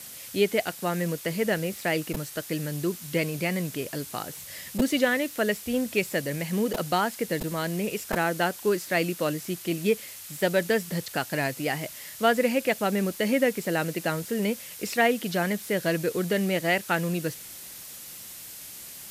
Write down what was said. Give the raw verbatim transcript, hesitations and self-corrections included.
ये थे अक़वाम मुत्तहिदा में इसराइल के मुस्तक़िल मंदूब डैनी डैनन के अल्फाज। दूसरी जानिब फ़लस्तीन के सदर महमूद अब्बास के तर्जुमान ने इस करारदाद को इसराइली पॉलिसी के लिए ज़बरदस्त धचका करार दिया है। वाज़ेह है कि अक़वाम मुत्तहिदा की सलामती काउंसिल ने इसराइल की जानिब से ग़र्ब उर्दन में गैर कानूनी बस